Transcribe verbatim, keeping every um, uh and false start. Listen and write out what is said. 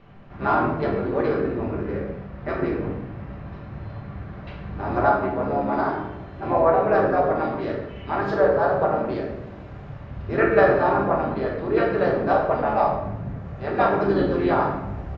நானூற்றி ஐம்பது கோடி வந்திருக்கவங்களுக்கு எப்படி இருக்கும்? நம்மளாம் அப்படி பண்ணுவோம்னா நம்ம உடம்புல இருந்தால் பண்ண முடியாது, மனசில் இருந்தாலும் பண்ண முடியாது, இருட்டில் இருந்தாலும் பண்ண முடியாது, துரியத்தில் இருந்தால் பண்ணலாம். என்ன கொடுக்குது துரியம்?